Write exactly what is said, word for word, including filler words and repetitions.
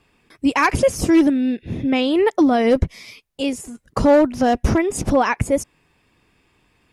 The axis through the main lobe is called the principal axis.